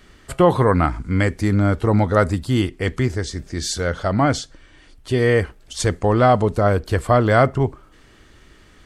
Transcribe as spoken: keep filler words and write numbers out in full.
Ταυτόχρονα με την τρομοκρατική επίθεση της Χαμάς και σε πολλά από τα κεφάλαιά του